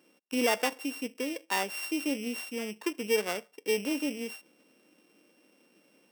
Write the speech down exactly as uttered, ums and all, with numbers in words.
Il a participé à six éditions Coupe d'Europe et deux éditions